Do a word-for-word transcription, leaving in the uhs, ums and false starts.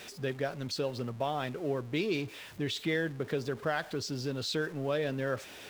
they've gotten themselves in a bind, or B, they're scared because their practice is in a certain way and they're